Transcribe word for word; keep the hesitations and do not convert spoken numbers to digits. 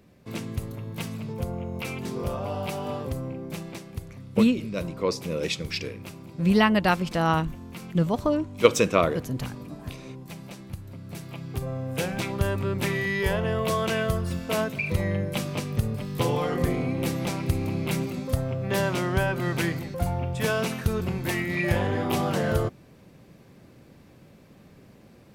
Und Wie? Ihnen dann die Kosten in Rechnung stellen. Wie lange darf ich da? Eine Woche? vierzehn Tage. vierzehn Tage.